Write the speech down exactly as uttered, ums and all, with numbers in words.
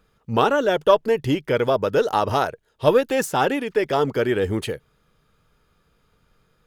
મારા લેપટોપને ઠીક કરવા બદલ આભાર. હવે તે સારી રીતે કામ કરી રહ્યું છે.